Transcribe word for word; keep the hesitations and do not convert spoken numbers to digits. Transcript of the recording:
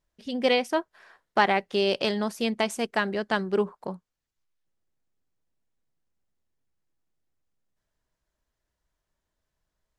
ingresos para que él no sienta ese cambio tan brusco.